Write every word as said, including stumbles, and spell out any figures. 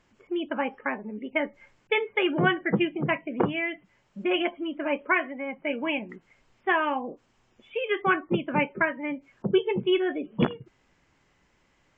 to meet the vice president, because since they've won for two consecutive years, they get to meet the vice president if they win. So she just wants to meet the vice president. We can see, though, that he's